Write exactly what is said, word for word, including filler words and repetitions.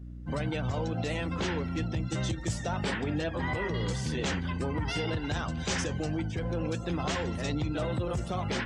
Bring your whole damn crew if you think that you can stop it. We never bullshit when we chillin' out, except when we trippin' with them hoes. And you know what I'm talking